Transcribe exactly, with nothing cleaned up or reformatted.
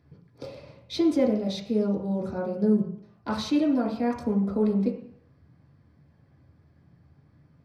Sin deire le scéal ór gar nó, ach sílim nar cheartún cólín Vic